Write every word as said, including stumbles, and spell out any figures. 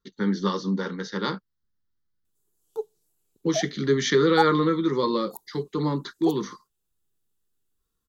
gitmemiz lazım der mesela. O şekilde bir şeyler ayarlanabilir valla. Çok da mantıklı olur.